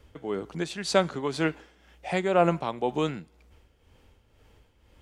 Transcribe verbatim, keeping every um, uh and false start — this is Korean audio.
보여요. 근데 실상 그것을 해결하는 방법은